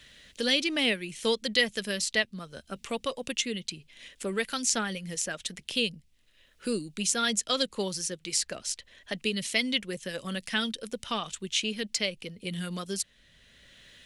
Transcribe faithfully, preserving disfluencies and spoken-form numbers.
The Lady Mary thought the death of her stepmother a proper opportunity for reconciling herself to the king, who, besides other causes of disgust, had been offended with her on account of the part which she had taken in her mother's